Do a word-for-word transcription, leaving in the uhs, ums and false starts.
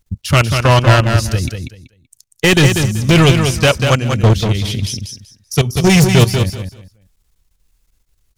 trying to strong arm the state. It is, it is literally step one in negotiations. So please, please,